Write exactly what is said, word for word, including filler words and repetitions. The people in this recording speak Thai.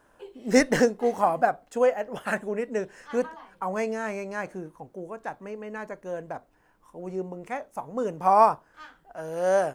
นิดนึงกูขอแบบช่วยแอดวานซ์กูนิดนึงคือเอาง่ายๆง่ายๆคือของกูก็จัดไม่ไม่น่าจะเกินแบบกูยืมมึงแค่ สองหมื่น พอเออ